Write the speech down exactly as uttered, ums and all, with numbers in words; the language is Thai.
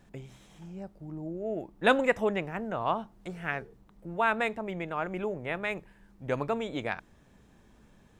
ไอ้เหี้ยกูรู้แล้วมึงจะทนอย่างนั้นเหรอไอ้ห่ากูว่าแม่งถ้ามีเมียน้อยแล้วมีลูกอย่างเงี้ยแม่งเดี๋ยวมันก็มีอีกอ่ะ